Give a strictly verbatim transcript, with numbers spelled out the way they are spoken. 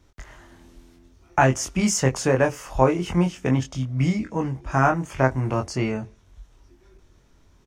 Als Bisexueller freue ich mich, wenn ich die Bi- und Pan-Flaggen dort sehe.